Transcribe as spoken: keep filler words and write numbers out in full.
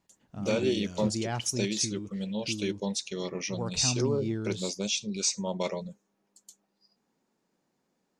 Далее японский представитель упомянул, что японские вооруженные силы предназначены для самообороны.